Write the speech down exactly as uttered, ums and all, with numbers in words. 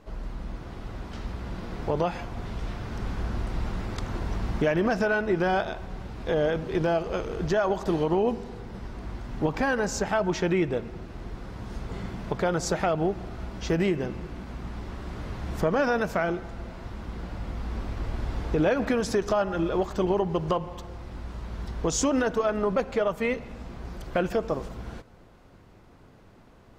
واضح؟ يعني مثلا إذا إذا جاء وقت الغروب وكان السحاب شديدا وكان السحاب شديدا فماذا نفعل؟ لا يمكن استيقان وقت الغروب بالضبط، والسنة أن نبكر في الفطر.